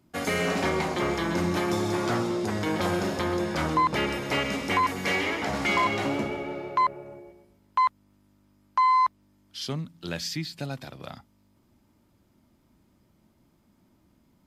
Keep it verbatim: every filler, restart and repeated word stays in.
Són les sis de la tarda.